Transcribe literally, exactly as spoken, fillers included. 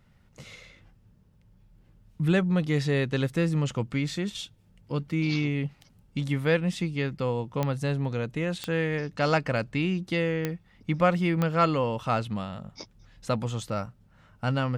Βλέπουμε και σε τελευταίες δημοσκοπήσεις ότι η κυβέρνηση και το κόμμα της Νέας Δημοκρατίας ε, καλά κρατεί και υπάρχει μεγάλο χάσμα στα ποσοστά ανάμεσα